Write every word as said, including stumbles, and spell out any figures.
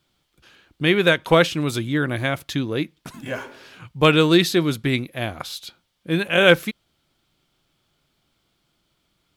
maybe that question was a year and a half too late. Yeah. But at least it was being asked. And, and I feel